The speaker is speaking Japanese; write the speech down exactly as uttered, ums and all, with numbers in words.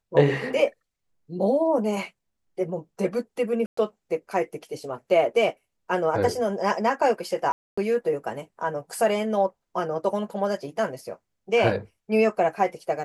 もうえ、で、もうね、でもうデブッデブに太って帰ってきてしまって、で、あの、はい。私のな仲良くしてた、冬というかね、あの、腐れ縁の、あの男の友達いたんですよ。で、はい。ニューヨークから帰ってきた